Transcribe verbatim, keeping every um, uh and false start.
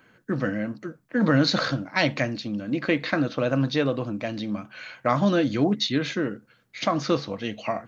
日本人不是日本人是很爱干净的，你可以看得出来他们街道都很干净嘛。然后呢，尤其是上厕所这一块儿，